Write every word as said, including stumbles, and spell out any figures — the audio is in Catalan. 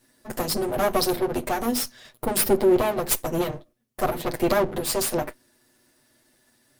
actes numerades i rubricades constituirà l'expedient, que reflectirà el procés selectiu